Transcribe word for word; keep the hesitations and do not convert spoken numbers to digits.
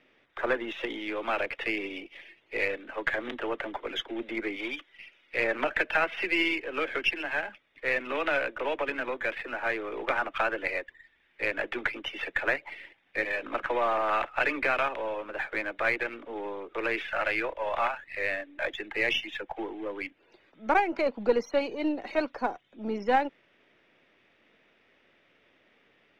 taladiisa iyo maaragtay een hogaaminta wadanka la isku diibayay een marka taas sidii loo xoojin lahaa een loona global in loo gaarsiin lahaa oo uga hana qaadi lahayd een adduunka intiisa kale een marka waa arin gaar ah oo madaxweyne Biden uu culays saarayo oo ah een ajendayaashiisa kuwa ugu waaweyn dareenka ay ku galisay in xilka miisaan